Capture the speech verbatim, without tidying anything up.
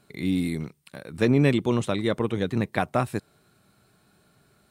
Η... Δεν είναι λοιπόν νοσταλγία πρώτο γιατί είναι κατάθεση